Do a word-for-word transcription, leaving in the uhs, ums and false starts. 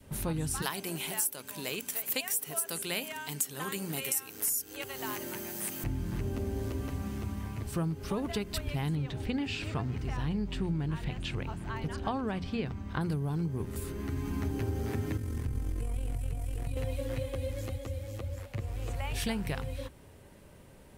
For your sliding headstock lathe, fixed headstock lathe and loading magazines. From project planning to finish, from design to manufacturing. It's all right here, under one roof. Schlenker.